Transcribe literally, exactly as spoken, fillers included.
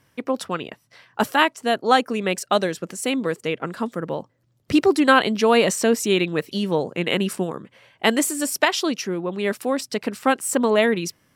April twentieth, a fact that likely makes others with the same birth date uncomfortable. People do not enjoy associating with evil in any form, and this is especially true when we are forced to confront similarities